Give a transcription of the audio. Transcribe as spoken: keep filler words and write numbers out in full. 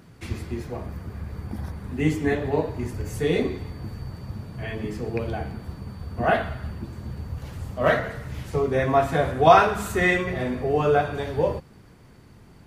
is this one. This network is the same and it's overlapped. Alright? Alright? So they must have one same and overlap network.